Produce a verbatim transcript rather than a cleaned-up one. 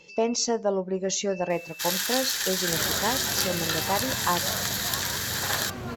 La defensa de l'obligació de retre comptes és ineficaç si el mandatari ha